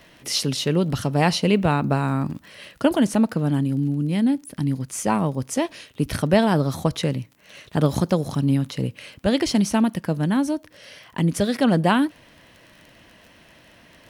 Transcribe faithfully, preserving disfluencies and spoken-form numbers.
שלשלות בחוויה שלי, ב, ב... קודם כל אני שמה כוונה, אני מעוניינת, אני רוצה או רוצה להתחבר להדרכות שלי, להדרכות הרוחניות שלי. ברגע שאני שמה את הכוונה הזאת, אני צריך גם לדעת,